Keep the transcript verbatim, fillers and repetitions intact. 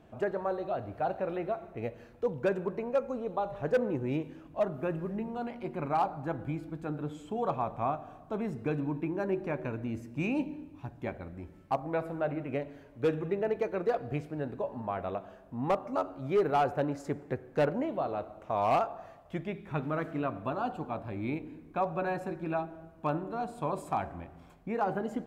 कब्जा जमा लेगा, अधिकार कर लेगा, ठीक है। तो गजबुटिंगा को ये बात हजम नहीं हुई और गजबुटिंगा ने एक रात जब भीष्मचंद्र सो रहा था तब इस गजबुटिंगा ने क्या कर दी, इसकी हत्या कर दी। आपको मेरा समझ आ रही है, ठीक है। गजबुटिंगा ने क्या कर दिया, भीष्मचंद्र को मार डाला। मतलब ये राजधानी शिफ्ट करने वाला था क्योंकि खगमरा किला बना चुका था। ये कब बनाया सर किला, पंद्रह सौ साठ में। ये राजधानी शिफ्ट